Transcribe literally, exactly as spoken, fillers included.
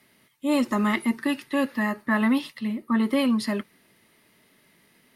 Eeldame, et kõik töötajad peale Mihkli olid eelmisel